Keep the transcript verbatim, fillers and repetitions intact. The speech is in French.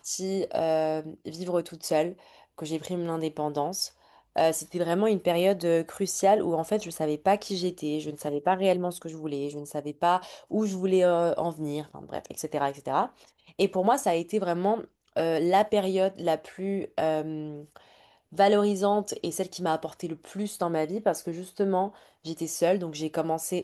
partie euh, vivre toute seule, que j'ai pris mon indépendance. Euh, c'était vraiment une période euh, cruciale où en fait je ne savais pas qui j'étais, je ne savais pas réellement ce que je voulais, je ne savais pas où je voulais euh, en venir, enfin bref, et cetera, et cetera. Et pour moi, ça a été vraiment euh, la période la plus euh, valorisante et celle qui m'a apporté le plus dans ma vie parce que justement, j'étais seule, donc j'ai commencé